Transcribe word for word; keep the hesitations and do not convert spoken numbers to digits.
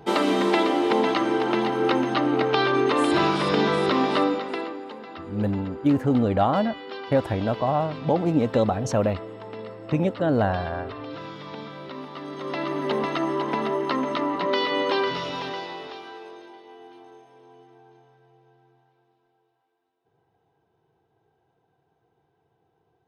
Mình yêu thương người đó đó, theo thầy nó có bốn ý nghĩa cơ bản sau đây. Thứ nhất là